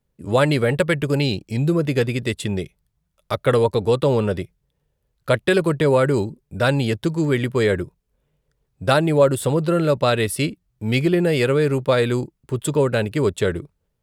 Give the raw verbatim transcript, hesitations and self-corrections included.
వాణ్ణి వెంటపెట్టుకుని ఇందుమతి గదికి తెచ్చింది. అక్కడ ఒక గోతం ఉన్నది. కట్టెలు కొట్టేవాడు దాన్ని ఎత్తుకు వెళ్ళిపోయాడు. దాన్ని వాడు సముద్రంలో పారేసి మిగిలిన ఇరవై రూపాయలూ పుచ్చుకోవటానికి వచ్చాడు.